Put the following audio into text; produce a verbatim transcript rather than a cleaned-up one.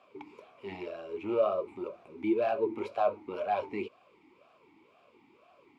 र विवाहको प्रस्ताव राख्दै